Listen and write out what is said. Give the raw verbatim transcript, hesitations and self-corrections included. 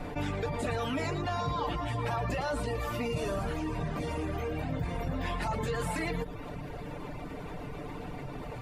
Tell me now, how does it feel? How does it